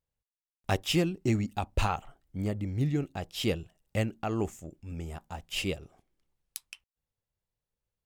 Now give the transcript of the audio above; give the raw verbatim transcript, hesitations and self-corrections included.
Achiel ewi apar nyadi milion achiel en alufu mia achiel.